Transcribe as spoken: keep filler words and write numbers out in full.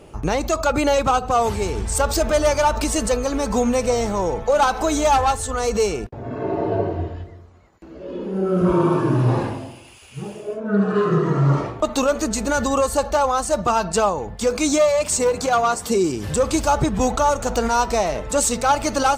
नहीं तो कभी नहीं भाग पाओगे। सबसे पहले अगर आप किसी जंगल में घूमने गए हो और आपको ये आवाज सुनाई दे, तो तुरंत जितना दूर हो सकता है वहाँ से भाग जाओ, क्योंकि ये एक शेर की आवाज थी जो कि काफी भूखा और खतरनाक है, जो शिकार की तलाश